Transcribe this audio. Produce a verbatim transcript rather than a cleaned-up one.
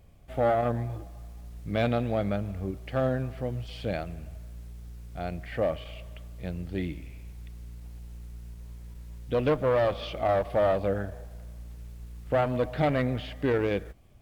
form men and women who turn from sin and trust in Thee. Deliver us, our Father, from the cunning spirit